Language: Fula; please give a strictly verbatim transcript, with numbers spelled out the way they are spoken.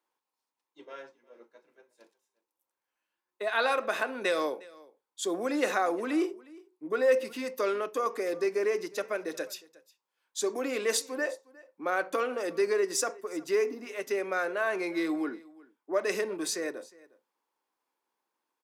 Image numéro quatre-vingt-sept. E alarba hande o so wuli ha wuli nguleki ki tolnoto ko e degereji capanɗe tati so ɓuri lestude ma tolno e degereji sappo e jeeɗiɗi ete ma nange nge wul waɗa hendu seeɗa